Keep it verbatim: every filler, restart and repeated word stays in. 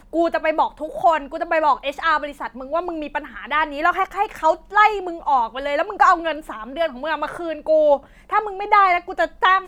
กูจะไปบอกทุกคนกูจะไปบอก เอช อาร์ บริษัทมึงว่ามึงมีปัญหาด้านนี้แล้วแค่ให้เขาไล่มึงออกไปเลยแล้วมึงก็เอาเงินสามเดือนของมึงมาคืนกูถ้ามึงไม่ได้แล้วกูจะจ้าง